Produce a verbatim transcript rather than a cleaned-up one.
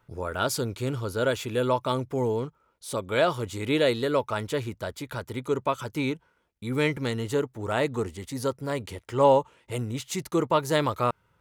व्हडा संख्येन हजर आशिल्ल्या लोकांक पळोवन सगळ्या हजेरी लायिल्ल्या लोकांच्या हिताची खात्री करपाखातीर इव्हेंट मॅनेजर पुराय गरजेची जतनाय घेतलो हें निश्चीत करपाक जाय म्हाका.